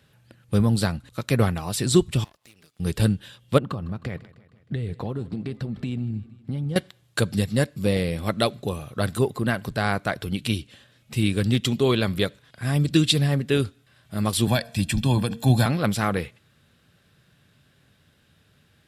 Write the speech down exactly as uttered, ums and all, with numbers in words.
với mong rằng các cái đoàn đó sẽ giúp cho họ tìm được người thân vẫn còn mắc kẹt để có được những cái thông tin nhanh nhất, cập nhật nhất về hoạt động của đoàn cứu hộ cứu nạn của ta tại Thổ Nhĩ Kỳ. Thì gần như chúng tôi làm việc hai mươi bốn trên hai mươi bốn. À, mặc dù vậy thì chúng tôi vẫn cố gắng làm sao để